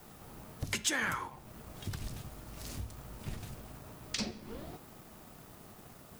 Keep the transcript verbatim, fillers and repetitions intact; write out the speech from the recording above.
Ka-chow!